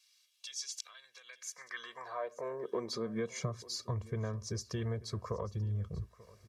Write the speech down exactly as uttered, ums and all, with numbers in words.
Dies ist eine der letzten Gelegenheiten, unsere Wirtschafts- und Finanzsysteme zu koordinieren.